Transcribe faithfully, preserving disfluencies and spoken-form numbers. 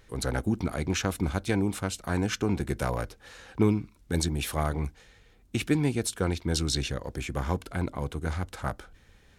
und seiner guten Eigenschaften hat ja nun fast eine Stunde gedauert. Nun, wenn Sie mich fragen, ich bin mir jetzt gar nicht mehr so sicher, ob ich überhaupt ein Auto gehabt habe.